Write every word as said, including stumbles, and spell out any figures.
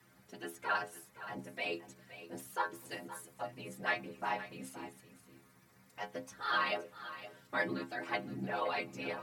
to discuss and debate the substance of these ninety-five theses. At the time, Martin Luther had no idea